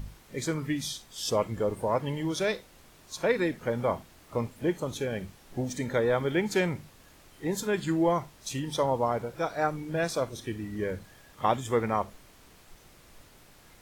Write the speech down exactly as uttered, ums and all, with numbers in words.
Eksempelvis, sådan gør du forretning i U S A, tre D printer, konflikthåndtering, boost din karriere med LinkedIn, internetjura, teamsamarbejde. Der er masser af forskellige uh, gratis webinarer.